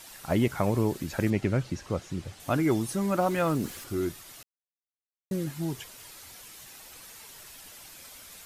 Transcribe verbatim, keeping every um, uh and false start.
아이의 강호로 자리매김을 할 수 있을 것 같습니다. 만약에 우승을 하면 그 후